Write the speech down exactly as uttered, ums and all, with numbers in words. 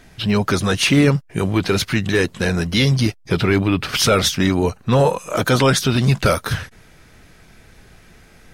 у него казначеем, и он будет распределять, наверное, деньги, которые будут в царстве его. Но оказалось, что это не так.